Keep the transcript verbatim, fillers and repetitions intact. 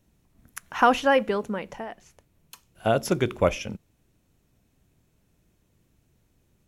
How should I build my test? That's a good question.